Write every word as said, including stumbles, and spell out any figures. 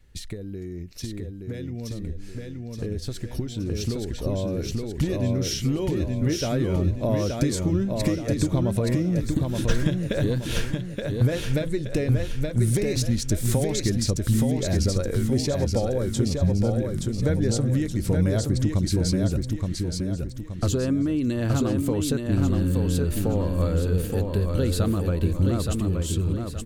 skal øh, til skal, valgurnerne, valgurnerne øh, så skal krydset øh, slås, skal krydset og slås, bliver det nu slået ved dig, og det skulle ske, at du kommer for enden, at du kommer for enden. Hvad hvad vil den væsentligste forskel så blive? Altså, hvis jeg var borger i Tønder, hvad vil jeg så virkelig få mærke, hvis du kommer til at se dig? Hvis du kommer til at se dig? Altså, jeg mener, jeg har nogle forudsætninger for at et bredt samarbejde i kommunalbestyrelsen.